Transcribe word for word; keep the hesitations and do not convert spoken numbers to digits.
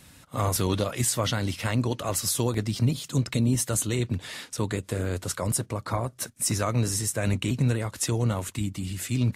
Also da ist wahrscheinlich kein Gott, also sorge dich nicht und genieß das Leben. So geht äh, das ganze Plakat. Sie sagen, es ist eine Gegenreaktion auf die die vielen